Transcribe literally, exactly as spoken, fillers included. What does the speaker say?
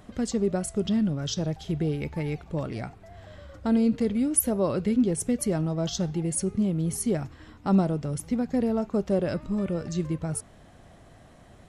pačevi baskođeno vaša rakhibeje kajek polja. A no intervju savo dengje specijalno vaša divesutnije emisija, a maro dostива karela kotar poro dživdi pas.